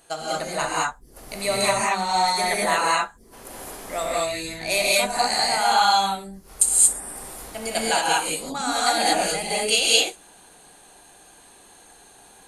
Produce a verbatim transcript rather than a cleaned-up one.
gần Dinh Độc Lập, em vô thăm Dinh Độc Lập, rồi em em có thể trong Dinh Độc Lập thì cũng nếu mà mình đi ghé